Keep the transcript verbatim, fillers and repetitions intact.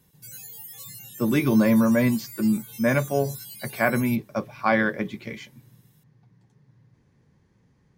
The legal name remains the Manipal Academy of Higher Education.